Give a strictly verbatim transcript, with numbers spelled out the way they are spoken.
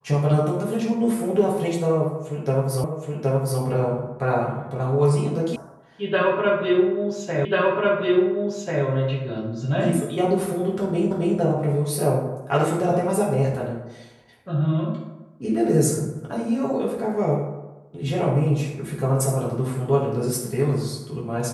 Tinha uma parada tão da frente, no fundo, a frente dava, dava visão, dava visão pra, pra, pra ruazinha daqui. E dava para ver o céu, e dava para ver o céu, né, digamos, né? Isso. E a do fundo também, também dava para ver o céu. A do fundo era até mais aberta, né? Uhum. E beleza. Aí eu, eu ficava, geralmente, eu ficava nessa varanda do fundo, olhando as estrelas e tudo mais.